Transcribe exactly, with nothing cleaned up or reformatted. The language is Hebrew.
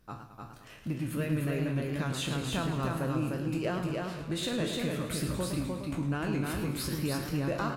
לדברי מנהל המרכז שביתם רב וליד, בשל ההתקף הפסיכוטי פונה לאבחון פסיכיאטרי בארץ.